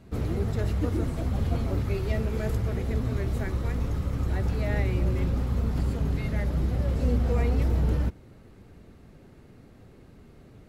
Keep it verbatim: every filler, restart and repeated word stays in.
Muchas cosas, porque ya nomás, por ejemplo, del San Juan, había en el curso que era el quinto año,